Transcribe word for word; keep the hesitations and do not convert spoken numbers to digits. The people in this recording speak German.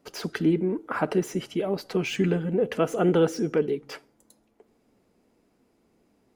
zu kleben, hatte sich die Austauschschülerin etwas anderes überlegt.